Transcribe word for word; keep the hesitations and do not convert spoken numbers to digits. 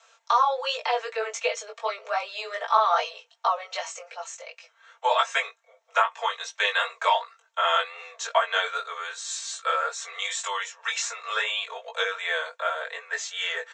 Are we ever going to get to the point where you and I are ingesting plastic? Well, I think that point has been and gone. And I know that there was uh, some news stories recently or earlier uh, in this year